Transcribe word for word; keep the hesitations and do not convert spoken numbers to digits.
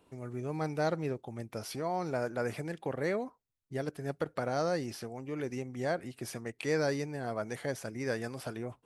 Se me olvidó mandar mi documentación, la, la dejé en el correo, ya la tenía preparada y según yo le di enviar y que se me queda ahí en la bandeja de salida, ya no salió.